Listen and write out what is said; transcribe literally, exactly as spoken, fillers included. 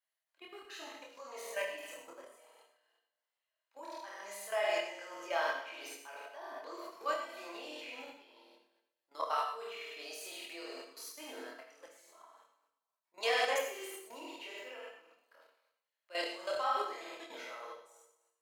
Привыкшим к иконе сродиться было тяжко. Путь от Мисралии до Галдиана через Ардан был вдвое длиннее, чем Мудении, но охочих пересечь Белую пустыню находилось мало. Не относились к ними четверо путников, поэтому на погоду никто не жаловался.